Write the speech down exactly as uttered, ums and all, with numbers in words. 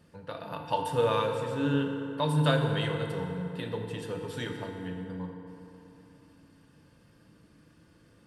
嗯，大啊跑车啊，其实到现在都没有那种电动汽车，都是有它的原因的嘛。